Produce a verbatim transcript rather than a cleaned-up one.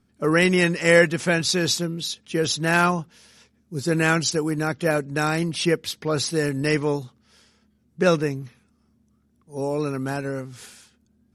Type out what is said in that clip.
Iranian air defense systems. Just now it was announced that we knocked out nine ships plus their naval building, all in a matter of